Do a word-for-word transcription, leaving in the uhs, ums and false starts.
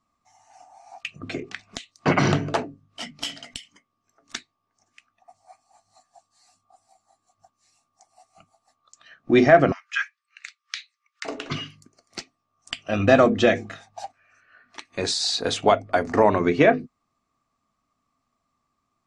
Okay. We have an object, and that object is, is what I've drawn over here.